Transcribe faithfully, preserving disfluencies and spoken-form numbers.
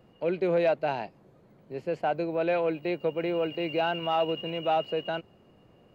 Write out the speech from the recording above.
उल्टी हो जाता है। जैसे साधु को बोले उल्टी खोपड़ी उल्टी ज्ञान माँ भूतनी बाप शैतान।